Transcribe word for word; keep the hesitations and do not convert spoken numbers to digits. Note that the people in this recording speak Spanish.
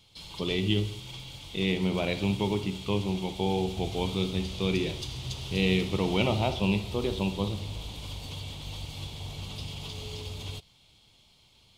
colegio. Eh, me parece un poco chistoso, un poco jocoso esa historia. Eh, pero bueno, ajá, son historias, son cosas.